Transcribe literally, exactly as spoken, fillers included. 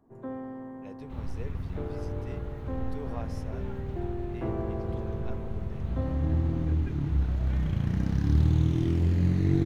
La demoiselle vient visiter Dora-san et il tombe amoureux d'elle.